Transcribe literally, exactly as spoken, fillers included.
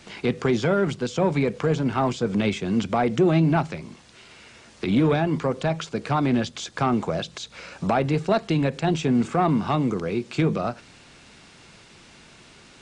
It preserves the Soviet prison house of nations by doing nothing. The U N protects the communists' conquests by deflecting attention from Hungary, Cuba,